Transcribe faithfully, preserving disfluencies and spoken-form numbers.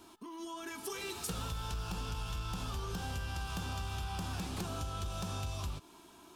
What if we don't